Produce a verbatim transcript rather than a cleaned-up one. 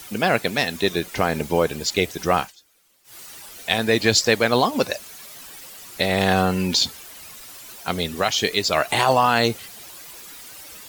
The American men did try and avoid and escape the draft. And they just, they went along with it. And, I mean, Russia is our ally.